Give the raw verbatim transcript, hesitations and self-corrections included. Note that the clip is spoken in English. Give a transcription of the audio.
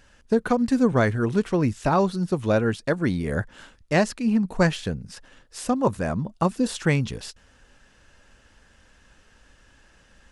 There come to the writer literally thousands of letters every year asking him questions, some of them of the strangest.